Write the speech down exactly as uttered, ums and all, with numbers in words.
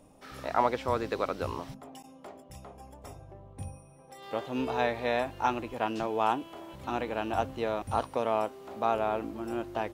আমাকে সহযোগিতা করার জন্য। প্রথম আংরিক রান্না ওয়ান আংরিক রান্না আত্মীয় আট করত বারাল মনে তাক